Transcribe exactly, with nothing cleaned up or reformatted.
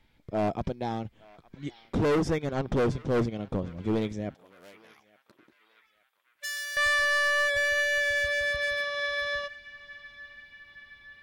uh, up and down, uh, up and down. closing and unclosing, closing and unclosing. I'll give you an example of it right now.